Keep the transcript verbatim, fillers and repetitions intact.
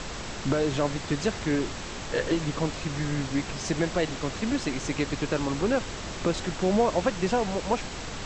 Bah, j'ai envie de te dire que euh, elle y contribue, mais que c'est même pas elle y contribue, c'est c'est qu'elle fait totalement le bonheur. Parce que pour moi, en fait, déjà, moi, moi, je